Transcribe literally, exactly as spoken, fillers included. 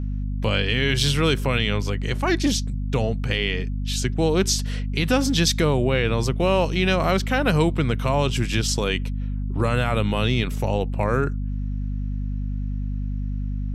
But it was just really funny. I was like, if I just don't pay it, she's like, well, it's it doesn't just go away. And I was like, well, you know, I was kind of hoping the college would just like run out of money and fall apart.